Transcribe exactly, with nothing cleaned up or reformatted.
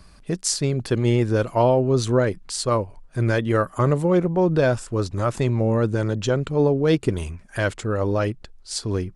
It seemed to me that all was right so, and that your unavoidable death was nothing more than a gentle awakening after a light sleep.